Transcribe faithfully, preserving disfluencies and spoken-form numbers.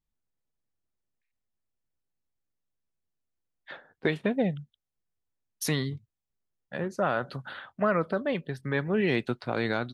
Tô entendendo. Sim, exato. Mano, eu também penso do mesmo jeito, tá ligado?